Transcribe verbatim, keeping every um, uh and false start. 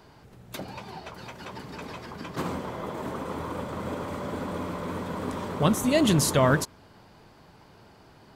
Once the engine starts,